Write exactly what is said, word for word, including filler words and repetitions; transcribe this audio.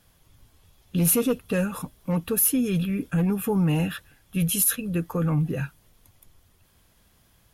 Les électeurs ont aussi élu un nouveau maire du district de Columbia.